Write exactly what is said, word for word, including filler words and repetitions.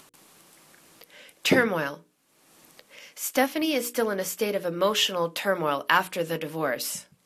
Turmoil. Stephanie is still in a state of emotional turmoil after the divorce.